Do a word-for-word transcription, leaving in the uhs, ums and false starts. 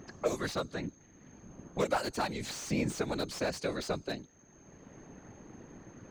over something? What about the time you've seen someone obsessed over something?